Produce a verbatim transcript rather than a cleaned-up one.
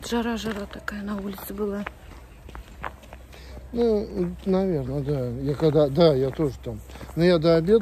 Жара-жара такая на улице была. Ну, наверное, да. Я когда, да, я тоже там. Но я до обеда